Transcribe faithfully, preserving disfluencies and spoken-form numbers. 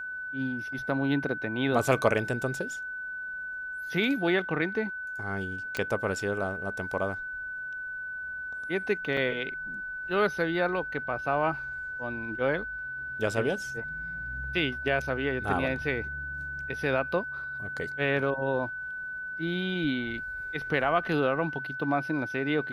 Y sí está muy entretenido. ¿Vas al corriente entonces? Sí, voy al corriente. Ay, ¿qué te ha parecido la, la temporada? Fíjate que yo sabía lo que pasaba con Joel. ¿Ya sabías? Este, sí, ya sabía, yo ah, tenía bueno. ese, ese dato. Okay. Pero sí esperaba que durara un poquito más en la serie o que